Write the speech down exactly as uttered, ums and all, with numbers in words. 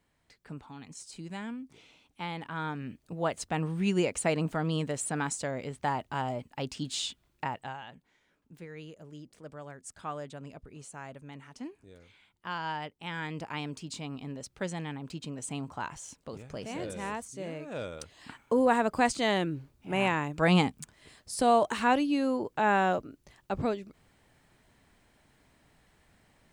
components to them. And um, what's been really exciting for me this semester is that uh, I teach at a very elite liberal arts college on the Upper East Side of Manhattan. Yeah. Uh, and I am teaching in this prison, and I'm teaching the same class, both yeah. places. Fantastic. Yeah. Oh, I have a question. Yeah. May I? Bring it. So how do you um, approach